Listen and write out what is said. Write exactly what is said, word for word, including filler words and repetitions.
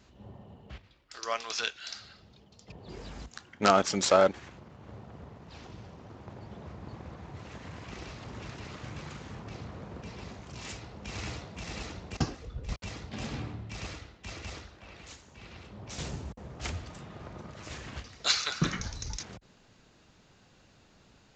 Run with it. No, it's inside.